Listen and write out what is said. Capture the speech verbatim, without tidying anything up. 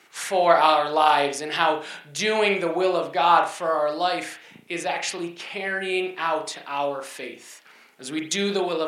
for our lives, and how doing the will of God for our life is actually carrying out our faith. As we do the will of